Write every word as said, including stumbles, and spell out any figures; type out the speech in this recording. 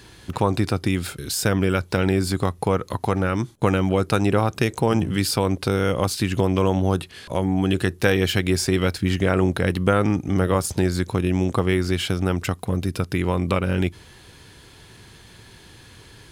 kvantitatív szemlélettel nézzük, akkor, akkor nem. Akkor nem volt annyira hatékony, viszont azt is gondolom, hogy a, mondjuk egy teljes egész évet vizsgálunk egyben, meg azt nézzük, hogy egy munkavégzéshez nem csak kvantitatívan darálni.